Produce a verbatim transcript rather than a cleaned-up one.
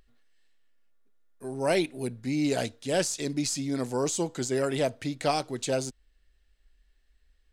right would be, I guess, N B C Universal, because they already have Peacock, which has